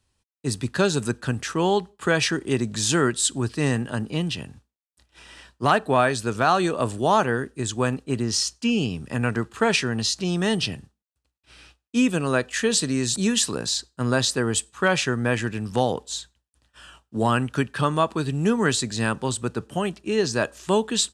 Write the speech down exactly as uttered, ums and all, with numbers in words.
is because of the controlled pressure it exerts within an engine. Likewise, the value of water is when it is steam and under pressure in a steam engine. Even electricity is useless unless there is pressure measured in volts. One could come up with numerous examples, but the point is that focused